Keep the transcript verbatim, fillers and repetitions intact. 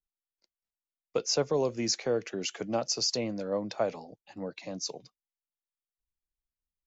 But several of these characters could not sustain their own title and were cancelled.